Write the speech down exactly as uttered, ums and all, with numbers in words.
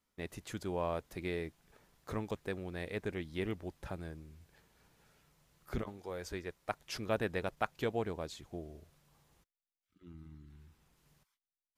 애티튜드와 되게 그런 것 때문에 애들을 이해를 못하는 그런 거에서 이제 딱 중간에 내가 딱 껴버려가지고 음,